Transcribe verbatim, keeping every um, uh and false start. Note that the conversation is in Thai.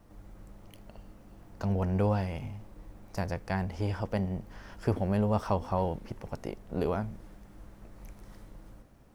กังวลด้วยจากจากการที่เขาเป็นคือผมไม่รู้ว่าเขาเขาผิดปกติหรือว่า